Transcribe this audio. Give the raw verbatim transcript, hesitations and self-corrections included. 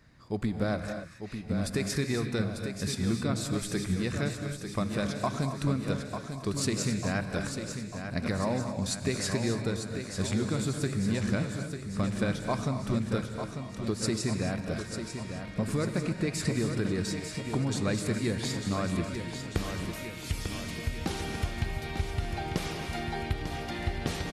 Op die berg. In ons teksgedeelte is Lukas hoofstuk nege van vers agt-en-twintig tot ses-en-dertig. Ek herhaal, ons teksgedeelte is Lukas hoofstuk nege van vers agt-en-twintig tot ses-en-dertig. Maar voordat ek die teksgedeelte lees, kom ons luister eers na 'n lied.